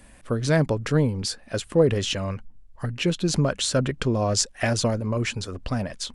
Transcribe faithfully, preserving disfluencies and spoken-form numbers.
For example, dreams, as Freud has shown, are just as much subject to laws as are the motions of the planets.